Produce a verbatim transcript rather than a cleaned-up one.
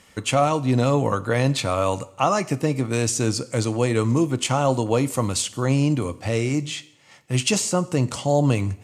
A child, you know, or a grandchild, I like to think of this as, as a way to move a child away from a screen to a page. There's just something calming